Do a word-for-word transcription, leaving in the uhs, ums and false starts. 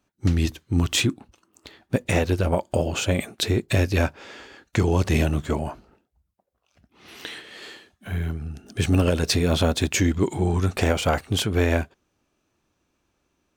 mit motiv? Hvad er det, der var årsagen til, at jeg gjorde det, jeg nu gjorde? Hvis man relaterer sig til type otte, kan jeg jo sagtens være